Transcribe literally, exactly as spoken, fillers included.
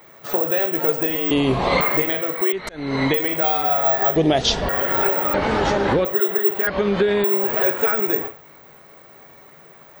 For them, because they they never quit and they made a, a good match. What will be happening at Sunday?